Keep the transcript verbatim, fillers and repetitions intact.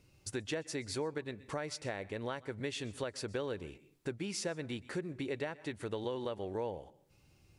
the jet's exorbitant price tag and lack of mission flexibility, the B seventy couldn't be adapted for the low-level role.